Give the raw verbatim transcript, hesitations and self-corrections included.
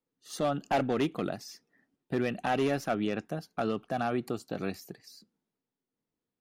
Son arborícolas, pero en áreas abiertas adoptan hábitos terrestres.